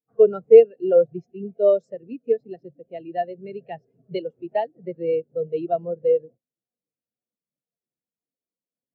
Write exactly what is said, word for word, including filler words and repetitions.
conocer los distintos servicios y las especialidades médicas del hospital, desde donde íbamos de